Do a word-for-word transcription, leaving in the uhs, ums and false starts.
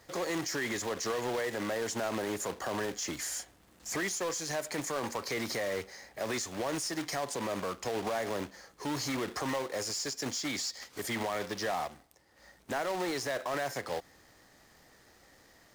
Political intrigue is what drove away the mayor's nominee for permanent chief. Three sources have confirmed for K D K at least one city council member told Ragland who he would promote as assistant chiefs if he wanted the job. Not only is that unethical,